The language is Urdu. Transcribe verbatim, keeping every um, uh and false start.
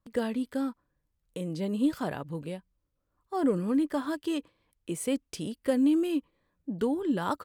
گاڑی کا انجن ہی خراب ہو گیا اور انہوں نے کہا کہ اسے ٹھیک کرنے میں دو لاکھ